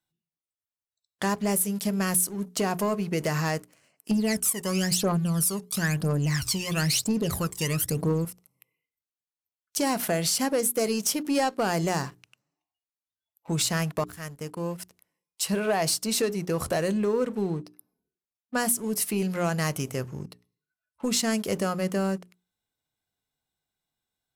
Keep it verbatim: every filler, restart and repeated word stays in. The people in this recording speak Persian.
قبل از اینکه مسعود جوابی بدهد، ایرج صدایش را نازک کرد و لهجه رشتی به خود گرفت و گفت: جعفر شب از دریچه بیا بالا. هوشنگ با خنده گفت: چرا رشتی شدی؟ دختر لور بود. مسعود فیلم را ندیده بود. هوشنگ ادامه داد: